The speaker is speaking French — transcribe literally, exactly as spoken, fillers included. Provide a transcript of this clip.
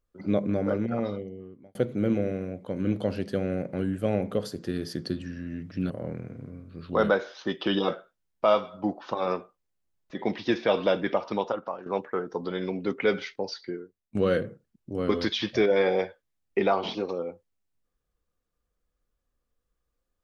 No normalement, D'accord. heu, en fait, même en quand même quand j'étais en en U vingt encore, c'était c'était du du na heu, je Ouais, jouais bah, c'est qu'il y a pas beaucoup, enfin, c'est compliqué de faire de la départementale, par exemple, étant donné le nombre de clubs, je pense que ouais, ouais, faut ouais. tout de suite euh, élargir. euh.